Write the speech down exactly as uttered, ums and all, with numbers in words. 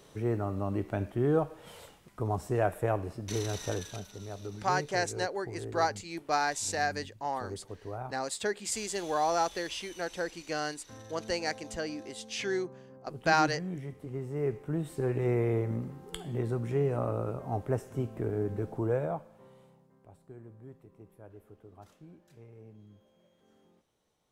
Dans, dans des peintures, commencer à faire des, des installations éphémères d'objets. Podcast Network is brought to you by Savage Arms. Now it's turkey season. We're all out there shooting our turkey guns. One thing I can tell you is true about it. J'utilisais plus les, les objets euh, en plastique euh, de couleur parce que le but était de faire des photographies et